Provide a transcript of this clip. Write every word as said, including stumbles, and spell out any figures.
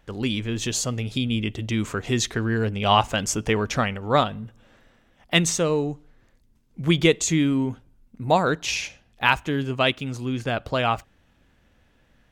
to leave. It was just something he needed to do for his career in the offense that they were trying to run. And so we get to March after the Vikings lose that playoff.